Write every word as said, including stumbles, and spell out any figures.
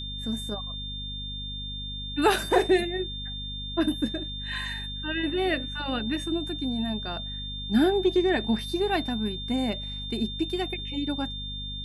そうそう。そうです。それで、そう、で、その時になんか、何匹ぐらい、ごひきぐらい多分いて、で、いっぴきだけ毛色が